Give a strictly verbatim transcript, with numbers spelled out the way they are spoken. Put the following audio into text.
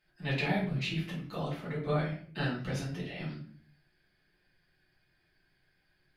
And the tribal chieftain called for the boy and presented him.